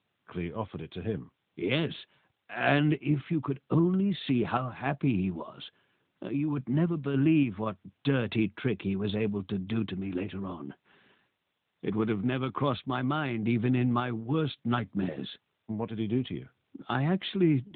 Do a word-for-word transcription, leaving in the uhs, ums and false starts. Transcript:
Clee offered it to him. Yes, and if you could only see how happy he was, you would never believe what dirty trick he was able to do to me later on. It would have never crossed my mind, even in my worst nightmares. What did he do to you? I actually